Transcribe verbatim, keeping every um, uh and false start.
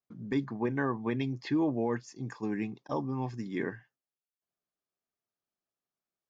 Big Winner winning two awards including Album of the Year.